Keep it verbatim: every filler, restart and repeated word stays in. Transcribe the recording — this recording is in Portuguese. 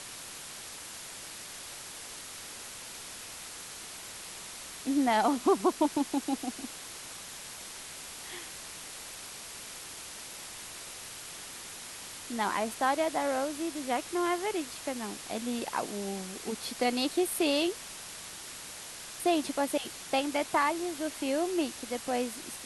Não. Não, a história da Rose e do Jack não é verídica, não. Ele, a- o, o Titanic, sim. Sim, tipo assim, tem detalhes do filme que depois